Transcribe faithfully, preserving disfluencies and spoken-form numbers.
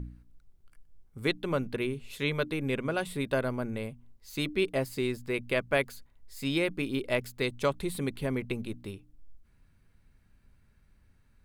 ਵਿੱਤ ਮੰਤਰੀ ਸ਼੍ਰੀਮਤੀ ਨਿਰਮਲਾ ਸੀਤਾਰਮਨ ਨੇ ਸੀਪੀਐੱਸਈਜ਼ ਦੇ ਕੈਪੇਕਸ ਸੀਏਪੀਈਐਕਸ ਤੇ ਚੌਥੀ ਸਮੀਖਿਆ ਮੀਟਿੰਗ ਕੀਤੀ